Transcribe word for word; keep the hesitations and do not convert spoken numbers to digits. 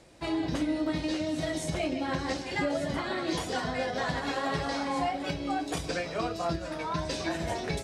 Señor,